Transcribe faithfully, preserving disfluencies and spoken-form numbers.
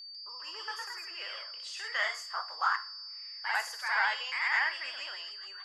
leave us a review. It sure does help a lot. By subscribing and reviewing, you